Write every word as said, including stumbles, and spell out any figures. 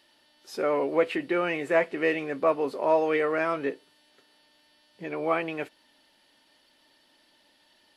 So what you're doing is activating the bubbles all the way around it in a winding effect.